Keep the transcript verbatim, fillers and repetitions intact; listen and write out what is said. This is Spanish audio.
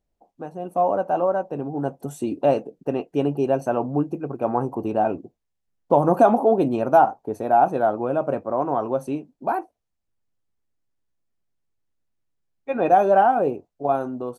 me hacen el favor a tal hora, tenemos un acto cívico, tienen que ir al salón múltiple porque vamos a discutir algo. Todos nos quedamos como que mierda, ¿qué será? ¿Será algo de la prepron o algo así? Bueno, que no era grave. Cuando